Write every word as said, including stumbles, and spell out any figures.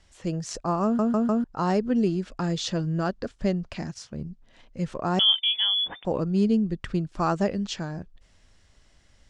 things are, I believe I shall not offend Catherine if I for a meeting between father and child.